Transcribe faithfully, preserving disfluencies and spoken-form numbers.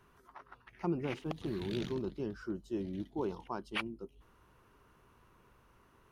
它们在酸性溶液中的电势介于过氧化氢的